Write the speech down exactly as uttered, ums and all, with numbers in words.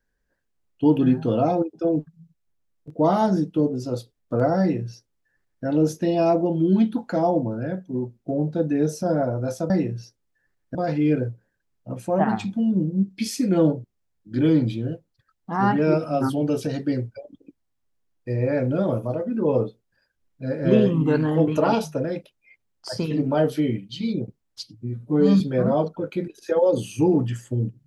todo o litoral, então quase todas as praias, elas têm água muito calma, né? Por conta dessa, dessa praias, barreira. Ela forma Tá. tipo um, um piscinão grande, né? Você Ah, vê que a- as legal. ondas se arrebentando. É, não, é maravilhoso. É, é, Lindo, e né? Lindo. contrasta, né? Aquele Sim. mar verdinho, de cor Uhum. esmeralda, com aquele céu azul de fundo.